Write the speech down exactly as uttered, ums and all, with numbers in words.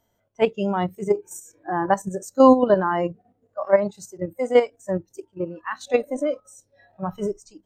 taking my physics uh, lessons at school, and I got very interested in physics, and particularly astrophysics. And my physics teacher